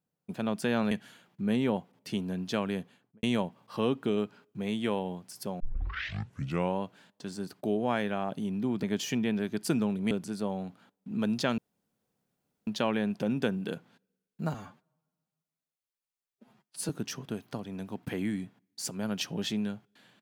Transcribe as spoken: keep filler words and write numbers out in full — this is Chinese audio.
你看到这样的没有体能教练，没有合格，没有这种比较就是国外啦引入那个训练的一个阵容里面的这种门将教练等等的，那这个球队到底能够培育什么样的球星呢？